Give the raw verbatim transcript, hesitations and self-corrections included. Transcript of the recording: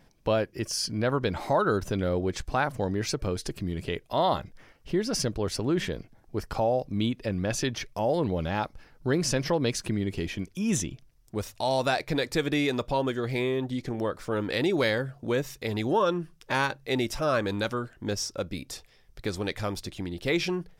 but it's never been harder to know which platform you're supposed to communicate on. Here's a simpler solution. With Call, Meet, and Message all in one app, RingCentral makes communication easy. With all that connectivity in the palm of your hand, you can work from anywhere with anyone at any time and never miss a beat. Because when it comes to communication,